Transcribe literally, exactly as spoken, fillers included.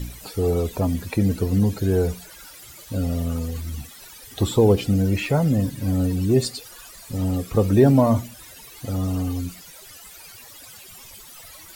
там какими-то внутри э, тусовочными вещами, э, есть э, проблема э,